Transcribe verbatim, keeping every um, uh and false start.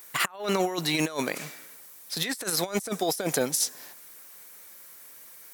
how in the world do you know me? So Jesus says this one simple sentence,